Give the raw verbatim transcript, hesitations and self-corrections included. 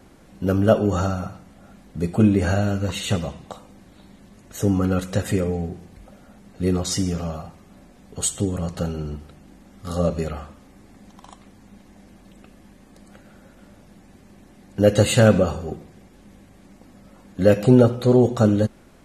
نملأها بكل هذا الشبق ثم نرتفع لنصير أسطورة غابرة. نتشابه، لكن الطرق التي